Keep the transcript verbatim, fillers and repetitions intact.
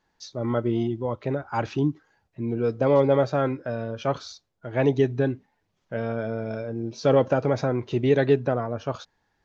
بس لما بيبقوا كده عارفين ان اللي قدامهم ده مثلا آه، شخص غني جدا، آه، الثروة بتاعته مثلا كبيرة جدا على شخص